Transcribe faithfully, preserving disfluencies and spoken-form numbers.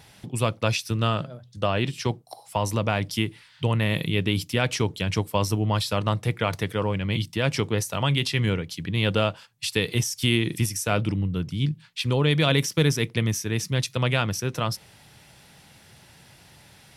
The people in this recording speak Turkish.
uzaklaştığına evet. dair çok fazla belki Done'ye de ihtiyaç yok. Yani çok fazla bu maçlardan tekrar tekrar oynamaya ihtiyaç yok. Westerman geçemiyor rakibini ya da işte eski fiziksel durumunda değil. Şimdi oraya bir Alex Perez eklemesi, resmi açıklama gelmese de transfer